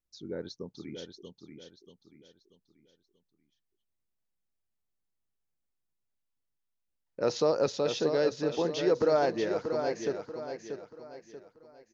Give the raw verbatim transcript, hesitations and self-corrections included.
Esses lugares tão turísticos, tão turísticos, tão turísticos, tão turísticos, tão turísticos. É só, é só é chegar só, e dizer é bom dia, brother. Como é que você tá? Como é que você tá? Como é que você tá?